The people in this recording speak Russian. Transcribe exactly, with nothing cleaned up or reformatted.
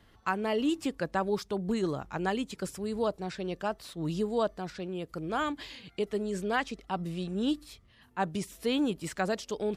аналитика того, что было, аналитика своего отношения к отцу, его отношения к нам, это не значит обвинить, обесценить и сказать, что он